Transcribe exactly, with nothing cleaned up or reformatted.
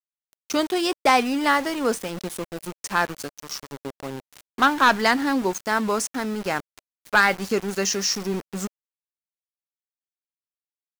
چون تو یه دلیل نداری واسه اینکه صبح زودتر روزت رو شروع بکنی. من قبلا هم گفتم، باز هم میگم، فردی که روزش رو شروع